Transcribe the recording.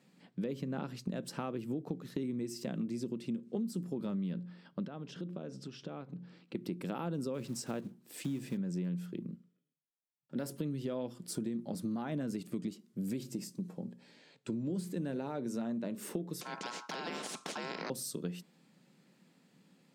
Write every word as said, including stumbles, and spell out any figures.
welche Nachrichten-Apps habe ich, wo gucke ich regelmäßig ein, und diese Routine umzuprogrammieren und damit schrittweise zu starten, gibt dir gerade in solchen Zeiten viel, viel mehr Seelenfrieden. Und das bringt mich auch zu dem aus meiner Sicht wirklich wichtigsten Punkt. Du musst in der Lage sein, deinen Fokus wirklich auszurichten.